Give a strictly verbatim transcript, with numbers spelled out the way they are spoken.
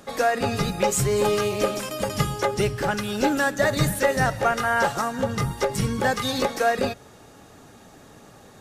करीबी से देखनी नजर से अपना हम जिंदगी करी